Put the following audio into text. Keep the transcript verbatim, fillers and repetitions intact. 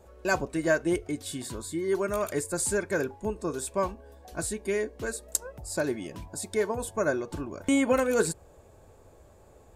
la botella de hechizos. Y bueno, está cerca del punto de spawn, así que pues sale bien. Así que vamos para el otro lugar. Y bueno amigos,